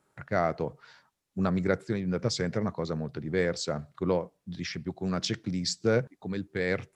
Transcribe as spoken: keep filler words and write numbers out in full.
mercato. Una migrazione di un data center è una cosa molto diversa, quello agisce più con una checklist, come il P E R